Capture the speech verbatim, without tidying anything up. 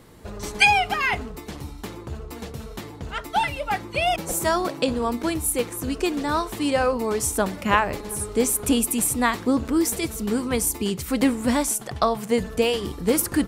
Steven! I thought you were dead! So in one point six, we can now feed our horse some carrots. This tasty snack will boost its movement speed for the rest of the day. This could